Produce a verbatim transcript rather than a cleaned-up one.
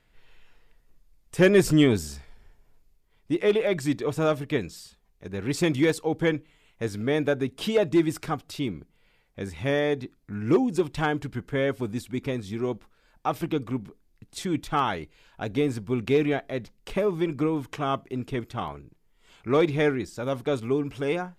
Tennis news. The early exit of South Africans at the recent U S Open has meant that the Kia Davis Cup team has had loads of time to prepare for this weekend's Europe-Africa Group two tie against Bulgaria at Kelvin Grove Club in Cape Town. Lloyd Harris, South Africa's lone player,